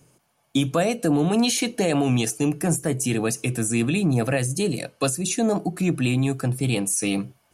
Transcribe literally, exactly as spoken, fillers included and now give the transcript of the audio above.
И поэтому мы не считаем уместным констатировать это заявление в разделе, посвященном укреплению Конференции.